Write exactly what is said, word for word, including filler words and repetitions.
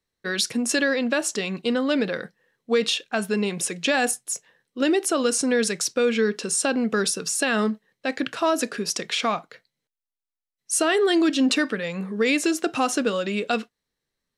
consider investing in a limiter, which, as the name suggests, limits a listener's exposure to sudden bursts of sound that could cause acoustic shock. Sign language interpreting raises the possibility of